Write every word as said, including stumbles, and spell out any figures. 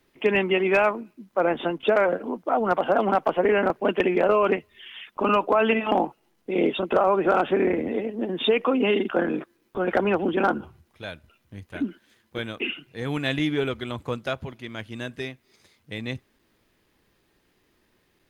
tienen vialidad para ensanchar una pasarela, una pasarela en los puentes ligadores, con lo cual, digamos, eh, son trabajos que se van a hacer en seco y, y con, el, con el camino funcionando. Claro, ahí está. Bueno, es un alivio lo que nos contás, porque imagínate en este